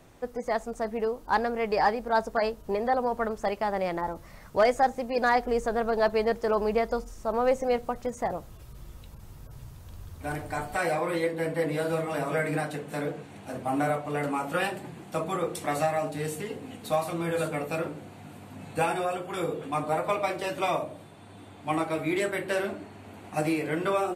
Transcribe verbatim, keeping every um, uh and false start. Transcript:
శాసనసభ్యుడు అన్నంరెడ్డి అదీప్ రాజుపై నిందలు మోపడం సరికాదని అన్నారు. వైఎస్ఆర్సీపీ నాయకులు ఈ సందర్భంగా పెందుర్తిలో మీడియాతో సమావేశం ఏర్పాటు చేశారు. దానికి కర్త ఎవరు ఏంటంటే నియోజకవర్గంలో ఎవరు అడిగినా చెప్తారు. అది బండారప్పలాడు మాత్రమే తప్పుడు ప్రసారాలు చేసి సోషల్ మీడియాలో పెడతారు. దానివల్ల ఇప్పుడు మా గొరపల్లి పంచాయతీలో మొన్న ఒక వీడియో పెట్టారు. అది రెండు